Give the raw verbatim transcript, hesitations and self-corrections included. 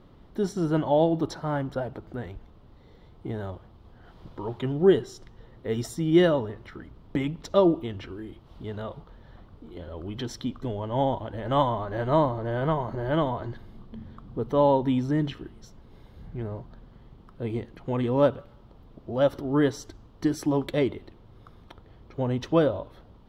This is an all-the-time type of thing. You know, broken wrist, A C L injury, big toe injury, you know. You know, we just keep going on and on and on and on and on with all these injuries. You know, again, twenty eleven, left wrist dislocated. twenty twelve,